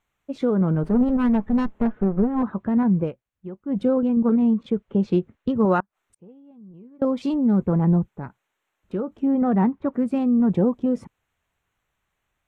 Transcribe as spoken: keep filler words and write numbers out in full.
師匠の望みがなくなった不分を儚なんで、翌上元ごねん出家し、以後は、聖円入道親王と名乗った。上級の乱直前の上級さ。